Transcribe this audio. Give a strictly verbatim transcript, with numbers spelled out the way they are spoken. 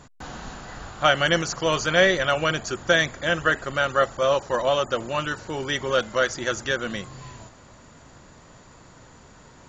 Hi, my name is Closene, and I wanted to thank and recommend Rafael for all of the wonderful legal advice he has given me.